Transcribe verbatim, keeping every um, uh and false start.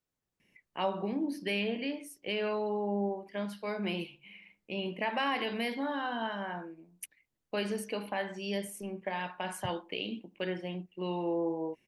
Alguns deles eu transformei em trabalho, mesmo a- coisas que eu fazia assim para passar o tempo, por exemplo.